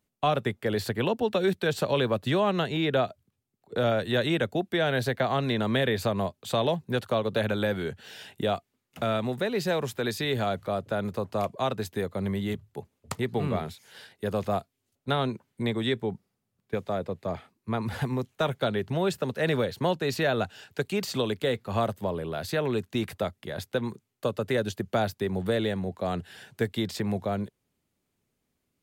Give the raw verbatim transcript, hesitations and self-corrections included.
artikkelissakin. Lopulta yhtiössä olivat Joanna Iida äh, ja Iida Kupiainen sekä Anniina Merisalo, jotka alkoi tehdä levyä. Ja äh, mun veli seurusteli siihen aikaan tämän tota, artistin, joka on nimi Jippu. Jipun mm. kanssa. Ja tota, nämä on niinku Jipu jotain tota... Mä, mä, mä tarkkaan niitä muista, mutta anyways, me oltiin siellä, The Kidsillä oli keikka Hartwallilla ja siellä oli TikTokia. Sitten tota, tietysti päästiin mun veljen mukaan, The Kidsin mukaan